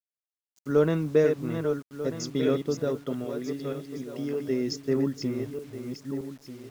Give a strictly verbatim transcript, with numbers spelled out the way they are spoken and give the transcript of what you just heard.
Florent Vergne, ex piloto de automovilismo y tío de este último.